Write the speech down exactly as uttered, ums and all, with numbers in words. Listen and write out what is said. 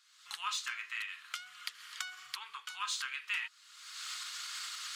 壊してあげてどんどん壊してあげて